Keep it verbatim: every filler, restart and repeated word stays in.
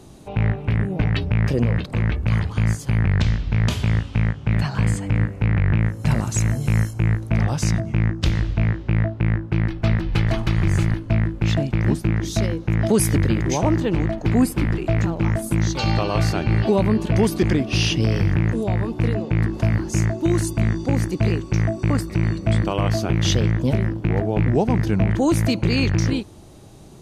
trenutku. Talasanje. Talasanje. Talasanje. Talasanje. Šet. Pusti priču. U ovom trenutku. Pusti priču. Talasanje. Talasanje. U ovom trenutku. Pusti priču. Šet. U ovom trenutku. Talasanje. Pusti. Pusti priču. Pusti priču. Talasanje. Šetnja. U ovom, u ovom trenutku. Pusti priču.